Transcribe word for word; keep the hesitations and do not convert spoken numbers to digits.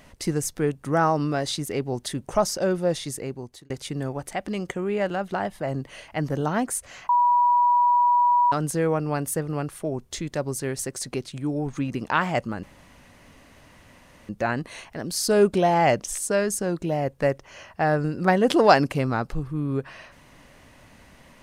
to the spirit realm. Uh, she's able to cross over. She's able to let you know what's happening in career, love life, and, and the likes. On zero one one seven one four two zero zero six to get your reading. I had mine done, and I'm so glad, so, so glad that um, my little one came up who